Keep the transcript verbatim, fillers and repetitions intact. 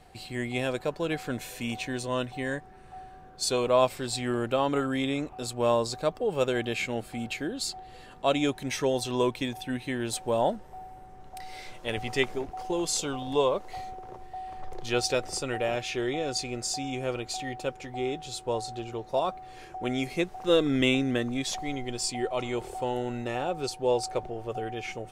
Here you have a couple of different features on here. So it offers your odometer reading as well as a couple of other additional features. Audio controls are located through here as well. And if you take a closer look just at the center dash area, as you can see, you have an exterior temperature gauge as well as a digital clock. When you hit the main menu screen, you're going to see your audio phone nav as well as a couple of other additional